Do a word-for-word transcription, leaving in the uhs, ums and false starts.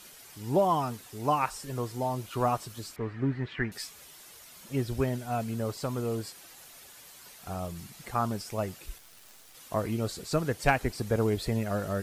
long loss in those long droughts of just those losing streaks is when, um, you know, some of those um, comments like, or, you know, some of the tactics, a better way of saying it, are, are